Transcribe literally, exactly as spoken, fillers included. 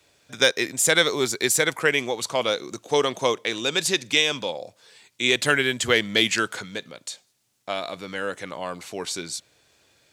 that instead of it was instead of creating what was called a the quote unquote a limited gamble, he had turned it into a major commitment uh, of the American armed forces.